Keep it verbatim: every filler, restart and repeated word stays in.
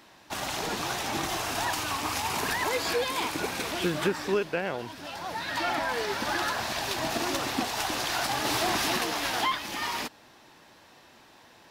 Where's she at? She just slid down.